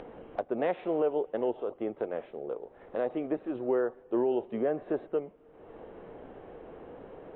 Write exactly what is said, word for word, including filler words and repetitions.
at the national level and also at the international level. And I think this is where the role of the U N system,